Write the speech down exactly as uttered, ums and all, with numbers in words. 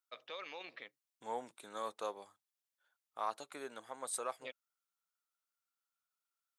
ابطال ممكن. ممكن اه طبعا. اعتقد ان محمد صلاح ممكن.